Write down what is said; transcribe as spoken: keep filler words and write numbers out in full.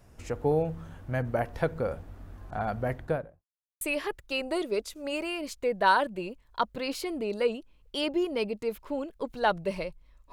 दर्शकों, मैं बैठक बैठकर ਸਿਹਤ ਕੇਂਦਰ ਵਿੱਚ ਮੇਰੇ ਰਿਸ਼ਤੇਦਾਰ ਦੇ ਆਪਰੇਸ਼ਨ ਦੇ ਲਈ ਏ ਬੀ ਨੈਗੇਟਿਵ ਖ਼ੂਨ ਉਪਲਬਧ ਹੈ।